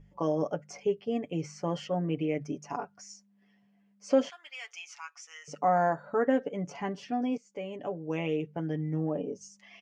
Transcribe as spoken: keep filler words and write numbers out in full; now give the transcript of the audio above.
goal of taking a social media detox. Social media detoxes are heard of intentionally staying away from the noise